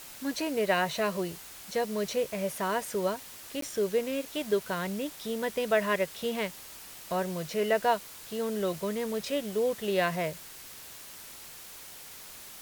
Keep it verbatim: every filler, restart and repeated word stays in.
मुझे निराशा हुई जब मुझे एहसास हुआ कि सूवेनिर की दुकान ने कीमतें बढ़ा रखी हैं और मुझे लगा कि उन लोगों ने मुझे लूट लिया है।